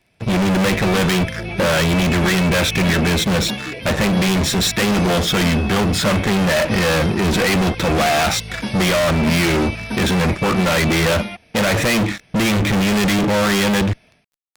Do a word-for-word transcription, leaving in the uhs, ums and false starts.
You need to make a living. Uh, you need to reinvest in your business. I think being sustainable, so you build something that uh, is able to last beyond you, is an important idea. And I think being community-oriented